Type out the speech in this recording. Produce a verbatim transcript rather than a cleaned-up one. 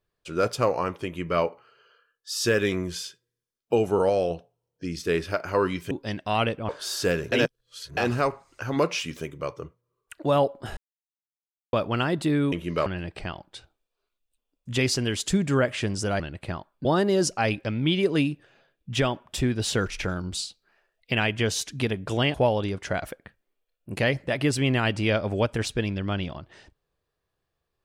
That's how I'm thinking about settings overall these days. How, how are you thinking? An audit on settings, and, and how how much do you think about them? Well, but when I do thinking about on an account, Jason, there's two directions that I an account. One is I immediately jump to the search terms, and I just get a glance quality of traffic. Okay, that gives me an idea of what they're spending their money on.